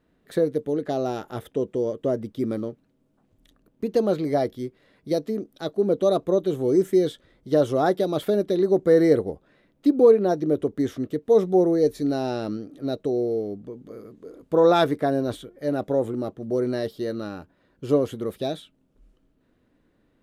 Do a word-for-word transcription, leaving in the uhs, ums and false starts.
ξέρετε πολύ καλά αυτό το, το αντικείμενο. Πείτε μας λιγάκι, γιατί ακούμε τώρα πρώτες βοήθειες για ζωάκια, μας φαίνεται λίγο περίεργο. Τι μπορεί να αντιμετωπίσουν και πώς μπορεί έτσι να, να το προλάβει κανένας ένα πρόβλημα που μπορεί να έχει ένα ζώο συντροφιάς?